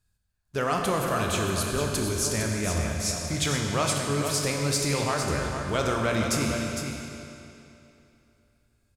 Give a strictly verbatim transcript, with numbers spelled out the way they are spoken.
Their outdoor furniture is built to withstand the elements, featuring rust-proof stainless steel hardware, weather-ready teak.